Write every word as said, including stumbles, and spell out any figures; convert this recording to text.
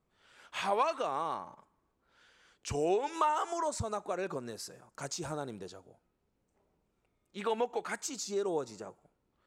하와가 좋은 마음으로 선악과를 건넸어요. 같이 하나님 되자고, 이거 먹고 같이 지혜로워지자고.